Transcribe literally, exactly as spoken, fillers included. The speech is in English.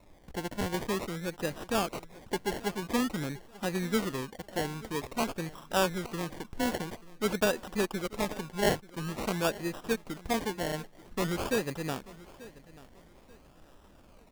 for the conversation had just struck that this little gentleman, having visited, according to his custom, as his domestic patient, was about to take a requested walk in his somewhat restricted potted land when his servant announced.